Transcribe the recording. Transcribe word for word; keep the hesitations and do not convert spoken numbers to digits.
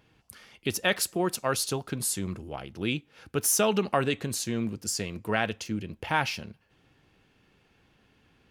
Its exports are still consumed widely, but seldom are they consumed with the same gratitude and passion.